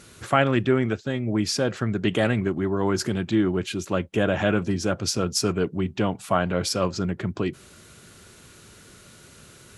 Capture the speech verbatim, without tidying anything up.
finally doing the thing we said from the beginning that we were always going to do, which is like get ahead of these episodes so that we don't find ourselves in a complete